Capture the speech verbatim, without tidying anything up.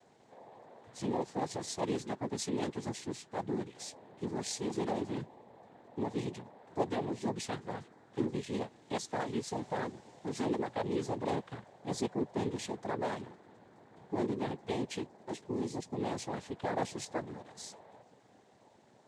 Se não fosse as séries de acontecimentos assustadores que vocês irão ver no vídeo, podemos observar que o vigia está ali sentado, usando uma camisa branca, executando seu trabalho, quando de repente as coisas começam a ficar assustadoras.